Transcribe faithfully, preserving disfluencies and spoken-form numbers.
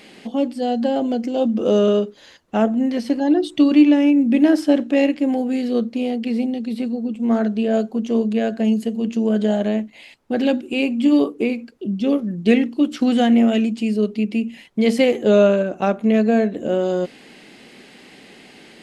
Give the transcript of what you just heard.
बहुत ज्यादा मतलब अ, आपने जैसे कहा ना, स्टोरी लाइन बिना सर पैर के मूवीज होती हैं, किसी ने किसी को कुछ मार दिया, कुछ हो गया, कहीं से कुछ हुआ जा रहा है। मतलब एक जो एक जो दिल को छू जाने वाली चीज होती थी, जैसे अ, आपने अगर